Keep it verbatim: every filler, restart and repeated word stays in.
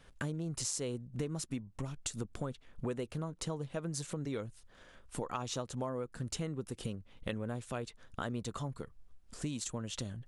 I mean to say, they must be brought to the point where they cannot tell the heavens from the earth. For I shall tomorrow contend with the king, and when I fight, I mean to conquer. Please to understand.